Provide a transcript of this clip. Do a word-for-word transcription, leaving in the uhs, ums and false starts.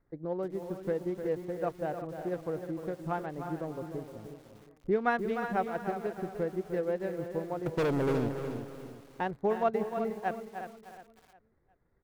Technology to predict the state of the atmosphere for a future time and a given location. Human beings have attempted to predict the weather informally for a millennium, and formally since at